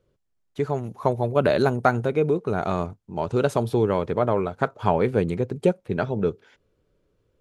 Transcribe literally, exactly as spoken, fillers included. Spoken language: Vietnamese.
chứ không không không có để lăn tăn tới cái bước là ờ mọi thứ đã xong xuôi rồi thì bắt đầu là khách hỏi về những cái tính chất thì nó không được.